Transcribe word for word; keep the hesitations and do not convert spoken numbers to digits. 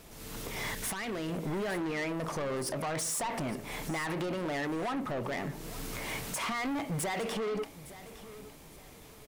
Finally, we are nearing the close of our second Navigating Laramie One program. Ten dedicated